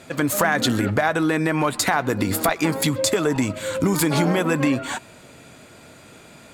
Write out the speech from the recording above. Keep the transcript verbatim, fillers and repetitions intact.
Living fragilely, battling immortality, fighting futility, losing humility.